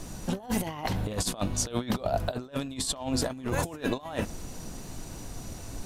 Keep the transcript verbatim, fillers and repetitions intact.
I love that. Yeah, it's fun. So we've got eleven new songs and we recorded it live.